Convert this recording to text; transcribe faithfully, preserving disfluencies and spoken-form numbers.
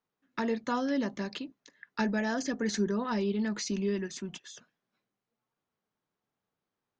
Alertado del ataque, Alvarado se apresuró a ir en auxilio de los suyos.